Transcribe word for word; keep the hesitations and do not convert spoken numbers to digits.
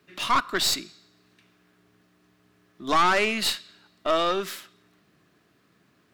hypocrisy, lies of